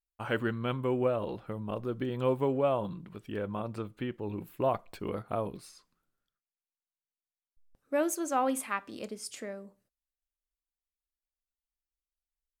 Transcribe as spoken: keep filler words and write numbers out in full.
I remember well her mother being overwhelmed with the amount of people who flocked to her house. Rose was always happy, it is true.